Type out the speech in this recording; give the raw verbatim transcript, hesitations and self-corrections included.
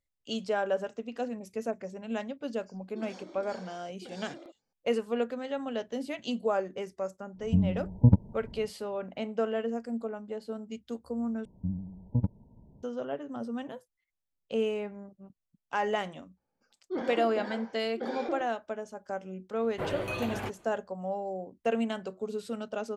y ya las certificaciones que saques en el año, pues ya como que no hay que pagar nada adicional. Eso fue lo que me llamó la atención. Igual es bastante dinero, porque son en dólares acá en Colombia, son di tú como unos dos dólares más o menos em, al año. Pero obviamente como para, para sacarle el provecho, tienes que estar como terminando cursos uno tras